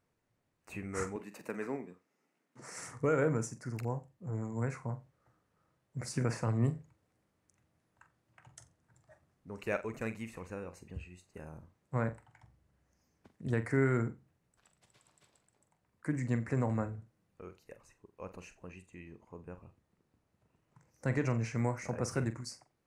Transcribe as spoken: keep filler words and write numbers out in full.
Tu me mauditais ta maison ou bien? Ouais, ouais, bah c'est tout droit. Euh, ouais, je crois. En plus, il va se faire nuit. Donc il n'y a aucun gif sur le serveur, c'est bien juste. Y a... Ouais. Il n'y a que... que du gameplay normal. Ok, alors c'est cool. Oh, attends, je prends juste du rubber là. T'inquiète, j'en ai chez moi, je t'en ouais. passerai des pouces.